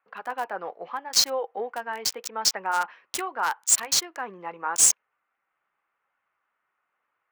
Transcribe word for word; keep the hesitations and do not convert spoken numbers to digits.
方々のお話をお伺いしてきましたが、今日が最終回になります。